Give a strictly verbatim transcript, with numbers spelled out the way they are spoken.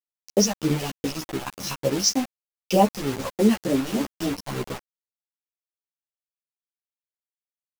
Es la primera película japonesa que ha tenido una premio en Hollywood.